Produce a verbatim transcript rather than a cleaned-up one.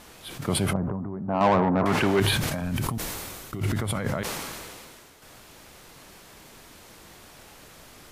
It's because if I don't do it now, I will never do it, and good because I. I